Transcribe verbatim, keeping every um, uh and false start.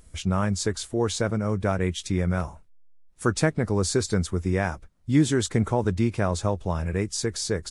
nine six four seven zero dot H T M L. For technical assistance with the app, users can call the Decals helpline at eight six six,